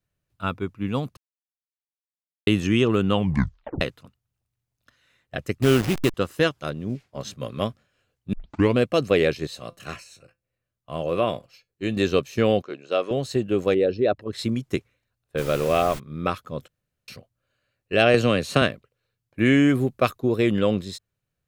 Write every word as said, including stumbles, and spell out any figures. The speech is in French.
un peu plus longtemps. Réduire le nombre d'êtres. La technologie qui est offerte à nous en ce moment ne nous permet pas de voyager sans trace. En revanche, une des options que nous avons, c'est de voyager à proximité, fait valoir Marc-Antoine. La raison est simple. Plus vous parcourez une longue distance,